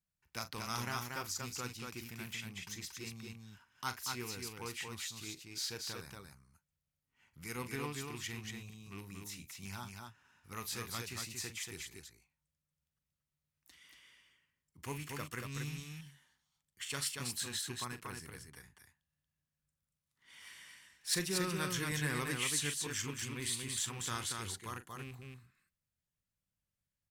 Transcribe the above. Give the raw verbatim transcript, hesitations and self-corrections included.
Tato nahrávka vznikla díky finančnímu přispění akciové společnosti Setelem. Vyrobilo sdružení Mluvící kniha v roce dva tisíce čtyři. Povídka první. Šťastnou cestu, pane prezidente. Seděl na dřevěné lavičce pod žlutým listím samotářského parku.